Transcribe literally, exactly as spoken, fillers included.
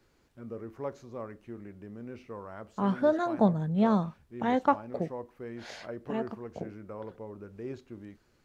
아, 흔한 건 아니야. 빨갛고. 빨갛고.